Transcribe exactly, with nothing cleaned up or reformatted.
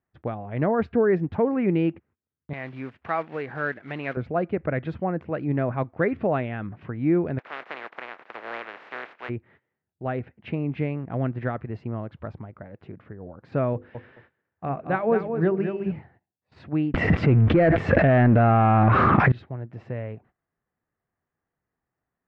as well. I know our story isn't totally unique, and you've probably heard many others like it, but I just wanted to let you know how grateful I am for you and the content you're putting out for the world. It's seriously life-changing. I wanted to drop you this email and express my gratitude for your work. So uh, that, uh, was that was really, really sweet to get, and uh, I just wanted to say